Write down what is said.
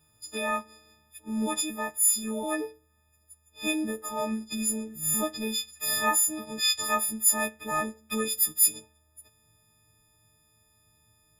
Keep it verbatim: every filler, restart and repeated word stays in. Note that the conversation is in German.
Ja, Motivation hinbekommen, diesen wirklich krassen Straßenzeitplan durchzuziehen.